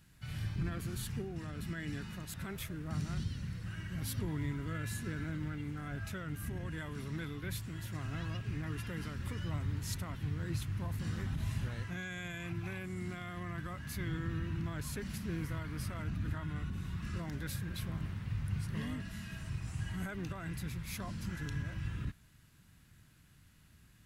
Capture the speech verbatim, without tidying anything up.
When I was at school, I was mainly a cross-country runner, at school and university, and then when I turned forty, I was a middle-distance runner. In those days, I could run and start a race properly. Right. And then uh, when I got to my sixties, I decided to become a long-distance runner. So I, I haven't got into shops until yet.